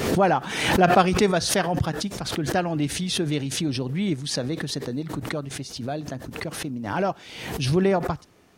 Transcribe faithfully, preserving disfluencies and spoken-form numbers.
Voilà, la parité va se faire en pratique parce que le talent des filles se vérifie aujourd'hui et vous savez que cette année, le coup de cœur du festival est un coup de cœur féminin. Alors, je voulais en partie